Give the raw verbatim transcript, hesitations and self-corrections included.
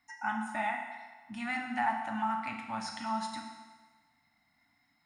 unfair given that the market was close to